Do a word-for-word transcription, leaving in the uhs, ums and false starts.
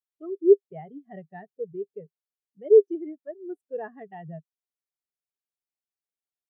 تم کی پیاری حرکات کو دیکھ کر میرے چہرے پر مسکراہٹ آ جاتی۔